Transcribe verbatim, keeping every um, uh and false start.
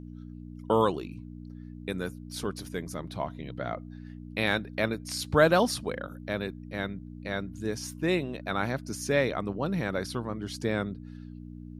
early in the sorts of things I'm talking about. And and it's spread elsewhere. And it and and this thing, and I have to say, on the one hand, I sort of understand